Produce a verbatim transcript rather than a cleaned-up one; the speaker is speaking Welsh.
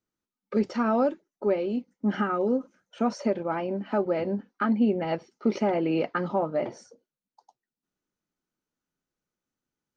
Bwytäwr, gweu, nghawl, rhoshirwaun, hywyn, anhunedd, pwllheli, anghofus.